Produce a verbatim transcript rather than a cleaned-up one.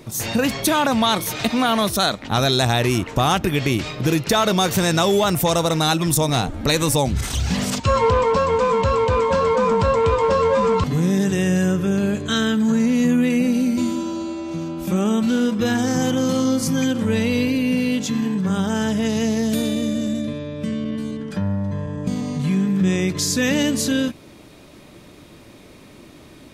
Richard marks എന്നാണോ sir? അതല്ല Harry, പാട്ട് കിട്ടി. ഇത് Richard മാർക്സിന്റെ now and for ever എന്ന album song. Play the song. Whenever I'm weary from the battles that rage in my head, you make sense of